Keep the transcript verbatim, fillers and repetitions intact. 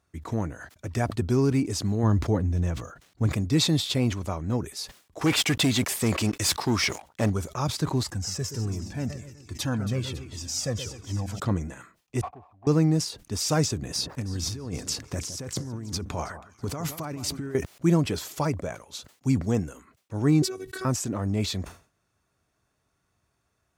corner, adaptability is more important than ever. When conditions change without notice, quick strategic thinking is crucial. And with obstacles consistently impending, determination is essential in overcoming them. It's willingness, decisiveness, and resilience that sets Marines apart. With our fighting spirit, we don't just fight battles, we win them. Marines are the constant our nation